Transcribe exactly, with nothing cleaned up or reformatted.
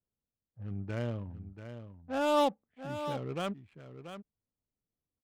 and down and down. Help! She Help! shouted. I'm. She shouted. I'm.